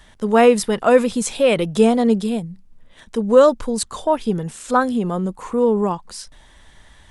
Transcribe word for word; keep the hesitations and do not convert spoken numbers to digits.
The waves went over his head again and again. The whirlpools caught him and flung him on the cruel rocks.